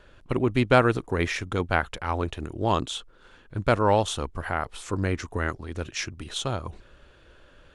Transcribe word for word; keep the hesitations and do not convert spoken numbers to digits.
but it would be better that Grace should go back to Allington at once, and better also, perhaps, for Major Grantley that it should be so.